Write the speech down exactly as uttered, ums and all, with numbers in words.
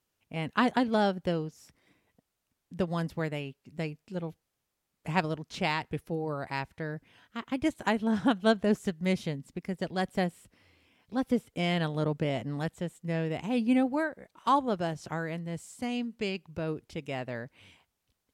And I, I love those, the ones where they, they little have a little chat before or after. I, I just, I love, love those submissions because it lets us, lets us in a little bit and lets us know that, hey, you know, we're, all of us are in this same big boat together.